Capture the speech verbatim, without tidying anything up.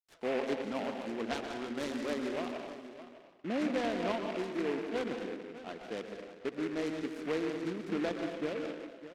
For if not, you will have to remain where you are. May there not be the alternative, I said, that we may persuade you to let us go?